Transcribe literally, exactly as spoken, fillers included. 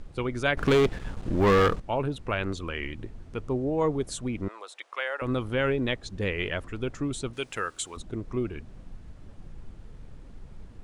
So exactly were all his plans laid, that the war with Sweden was declared on the very next day after the truce of the Turks was concluded.